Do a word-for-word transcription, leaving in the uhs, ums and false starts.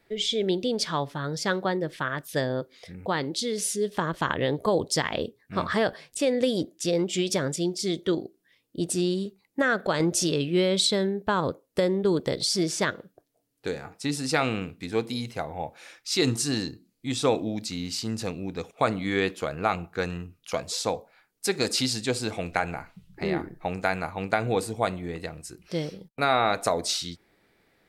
就是民定炒房相关的罚则、嗯、管制司法法人购宅、嗯、还有建立检举奖金制度，以及纳管解约申报登录等事项。对啊，其实像比如说第一条、哦、限制预售屋及新成屋的换约、转让跟转售，这个其实就是红单啦、啊，哎呀、嗯，红单啦、啊，红单或者是换约这样子。对，那早期